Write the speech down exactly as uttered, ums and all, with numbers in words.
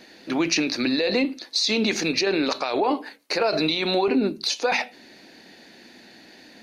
sandwič n tmellalin, sin ifenǧalen n lqahwa, kraḍ n yimuren n tteffaḥ,